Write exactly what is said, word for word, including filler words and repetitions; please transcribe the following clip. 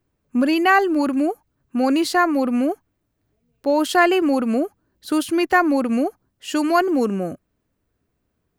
Mrinal Murmu, Monisha Murmu, Poushali Murmu, Susmita Murmu, Suman Murmu.